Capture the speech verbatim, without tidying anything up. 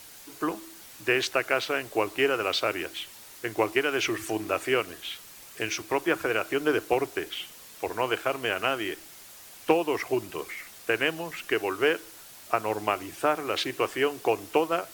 de esta casa en cualquiera de las áreas, en cualquiera de sus fundaciones, en su propia federación de deportes, por no dejarme a nadie. Todos juntos tenemos que volver a normalizar la situación con toda